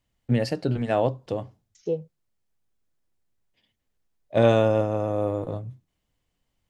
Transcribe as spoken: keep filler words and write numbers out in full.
duemilasette duemilaotto? Sì. Eh,